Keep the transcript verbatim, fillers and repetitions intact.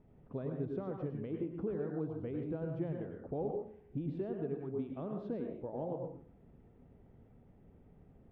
claimed the sergeant made it clear it was based on gender. Quote, he said that it would be unsafe for all of